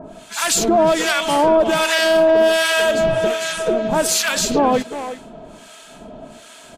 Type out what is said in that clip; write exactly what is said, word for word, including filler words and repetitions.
اشکای مادرش از چشمای